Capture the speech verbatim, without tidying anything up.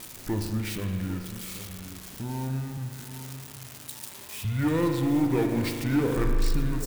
das Licht angeht. Ähm, hier so, da wo ich stehe, ein bisschen